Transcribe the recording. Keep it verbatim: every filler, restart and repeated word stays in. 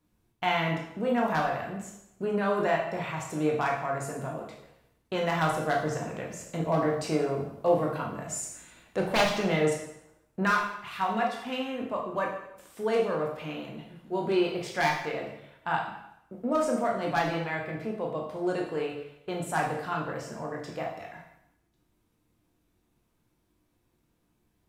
And we know how it ends. We know that there has to be a bipartisan vote in the House of Representatives in order to overcome this. The question is not how much pain, but what flavor of pain will be extracted, uh, most importantly by the American people, but politically inside the Congress in order to get there.